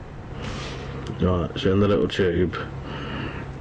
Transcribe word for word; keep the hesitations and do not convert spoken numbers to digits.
Right, so in the little tube,